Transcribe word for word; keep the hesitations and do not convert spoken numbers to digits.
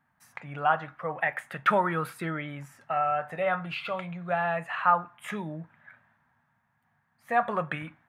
the Logic Pro X tutorial series. Uh, today I'm going to be showing you guys how to sample a beat